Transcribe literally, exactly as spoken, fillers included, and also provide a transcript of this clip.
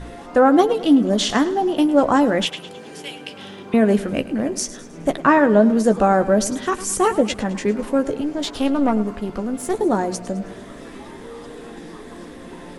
There are many English and many Anglo-Irish people who think, merely from ignorance, that Ireland was a barbarous and half-savage country before the English came among the people and civilized them.